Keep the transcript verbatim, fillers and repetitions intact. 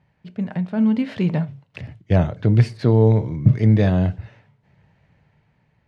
Ich bin einfach nur die Frieda. Ja, du bist so in der